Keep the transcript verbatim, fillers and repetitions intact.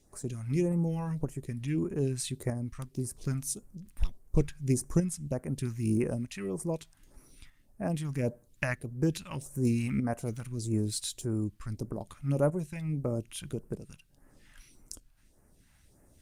because you don't need anymore. What you can do is you can put these prints, put these prints back into the uh, material slot, and you'll get back a bit of the matter that was used to print the block. Not everything, but a good bit of it.